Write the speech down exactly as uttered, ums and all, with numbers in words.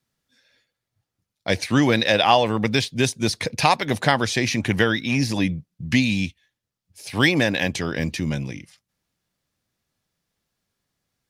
I threw in Ed Oliver, but this this this topic of conversation could very easily be three men enter and two men leave.